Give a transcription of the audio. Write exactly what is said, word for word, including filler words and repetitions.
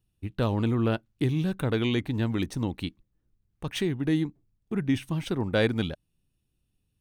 ഈ ടൗണിലുള്ള എല്ലാ കടകളിലേക്കും ഞാൻ വിളിച്ചുനോക്കി, പക്ഷേ എവിടെയും ഒരു ഡിഷ് വാഷർ ഉണ്ടായിരുന്നില്ല.